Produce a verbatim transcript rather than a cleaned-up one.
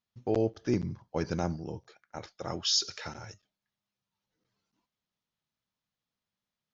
Bob dim oedd yn amlwg ar draws y cae.